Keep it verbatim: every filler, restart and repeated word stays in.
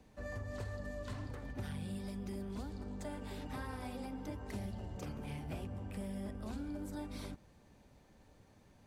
Heilende Mutter, heilende Göttin, erwecke unsere